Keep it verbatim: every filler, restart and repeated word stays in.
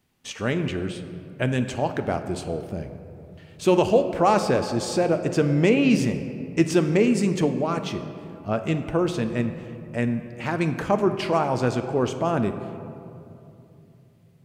strangers, and then talk about this whole thing. So the whole process is set up. It's amazing. It's amazing to watch it uh, in person. And, and having covered trials as a correspondent,